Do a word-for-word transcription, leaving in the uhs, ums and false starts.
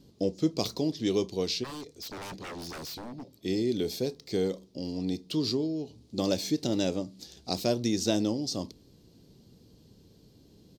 On peut par contre lui reprocher son improvisation et le fait qu'on est toujours dans la fuite en avant, à faire des annonces en